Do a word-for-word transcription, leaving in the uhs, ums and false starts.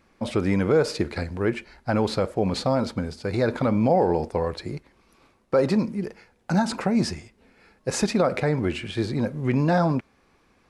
Chancellor of the University of Cambridge and also a former science minister. He had a kind of moral authority, but he didn't, and that's crazy. A city like Cambridge, which is, you know, renowned